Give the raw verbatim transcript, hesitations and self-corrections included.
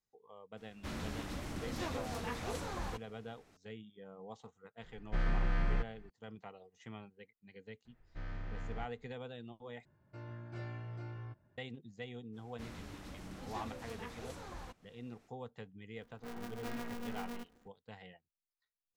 آه، بدأ إن بدأ إزاي بدأ القنبلة بدأ وإزاي آه، وصل في الآخر إن هو صنع القنبلة اللي اترمت على هيروشيما وناجا- ناجازاكي. بس بعد كده بدأ إن هو يحكي ازاي ازاي ان هو ندم ان هو عمل حاجه زي كده، لان القوه التدميريه بتاعت القنبله دي كانت غير عاديه في وقتها يعني.